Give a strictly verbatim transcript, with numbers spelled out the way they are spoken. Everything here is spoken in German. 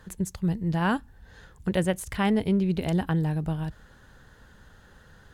Instrumenten dar und ersetzt keine individuelle Anlageberatung.